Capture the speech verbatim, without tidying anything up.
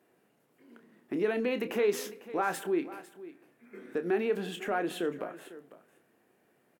And yet I made the case last week that many of us try to serve both.